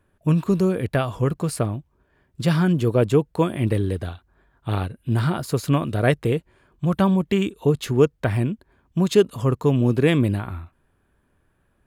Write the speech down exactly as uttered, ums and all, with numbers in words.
ᱩᱱᱠᱩ ᱫᱚ ᱮᱴᱟᱜ ᱦᱚᱲᱠᱚ ᱥᱟᱣ ᱡᱟᱦᱟᱱ ᱡᱳᱜᱟᱡᱳᱜᱽ ᱠᱚ ᱮᱸᱰᱮᱞ ᱞᱮᱫᱟ ᱟᱨ ᱱᱟᱦᱟᱜ ᱥᱚᱥᱱᱚᱜ ᱫᱟᱨᱟᱭᱛᱮ ᱢᱚᱴᱟᱢᱚᱴᱤ ᱚᱪᱷᱩᱣᱟᱹᱛ ᱛᱟᱦᱮᱱ ᱢᱩᱪᱟᱹᱫ ᱦᱚᱲᱠᱚ ᱢᱩᱫᱽᱨᱮ ᱢᱮᱱᱟᱜᱼᱟ ᱾